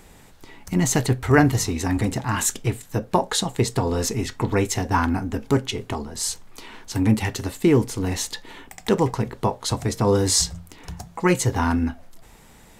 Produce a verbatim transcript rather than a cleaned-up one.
In a set of parentheses, I'm going to ask if the box office dollars is greater than the budget dollars. So I'm going to head to the fields list, double click box office dollars, greater than